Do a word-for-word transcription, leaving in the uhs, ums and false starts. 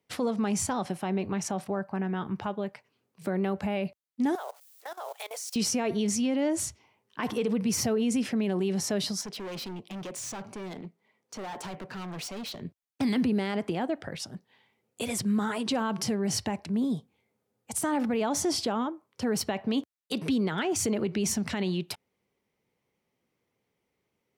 full of myself if I make myself work when I'm out in public for no pay. No, no. And it's, do you see how easy it is? I, it would be so easy for me to leave a social situation and get sucked in to that type of conversation and then be mad at the other person. It is my job to respect me. It's not everybody else's job to respect me. It'd be nice and it would be some kind of ut-